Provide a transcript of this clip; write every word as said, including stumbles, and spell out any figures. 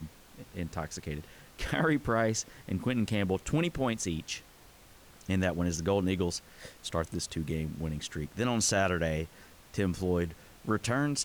intoxicated. Kyrie Price and Quentin Campbell, twenty points each in that one as the Golden Eagles start this two-game winning streak. Then on Saturday, Tim Floyd returns